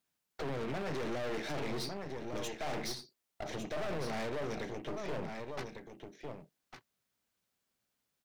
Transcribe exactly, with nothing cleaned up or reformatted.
Con el manager Larry Harris, los Pags afrontaban una era de reconstrucción.